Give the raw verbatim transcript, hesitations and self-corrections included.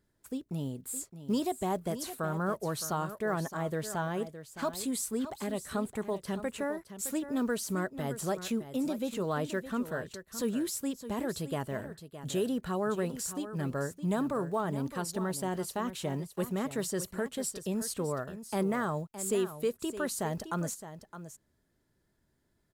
Sleep needs. Need a bed that's firmer or softer on either side? Helps you sleep at a comfortable temperature? Sleep Number smart beds let you individualize your comfort, so you sleep better together. J D Power ranks Sleep Number number one in customer satisfaction with mattresses purchased in-store. And now, save fifty percent on the